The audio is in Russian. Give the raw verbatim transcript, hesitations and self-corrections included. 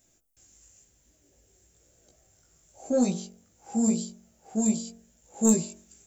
хуй хуй хуй хуй